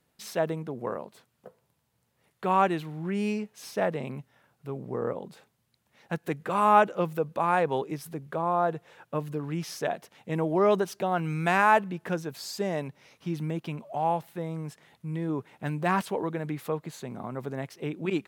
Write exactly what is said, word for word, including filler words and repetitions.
resetting the world. God is resetting the world. That the God of the Bible is the God of the reset. In a world that's gone mad because of sin, he's making all things new. And that's what we're going to be focusing on over the next eight weeks.